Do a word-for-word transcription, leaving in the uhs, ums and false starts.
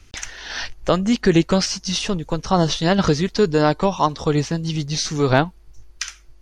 Tandis que les constitutions du contrat national résultent d'un accord entre les individus souverains.